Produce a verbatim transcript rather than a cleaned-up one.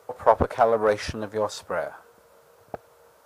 or proper calibration of your sprayer.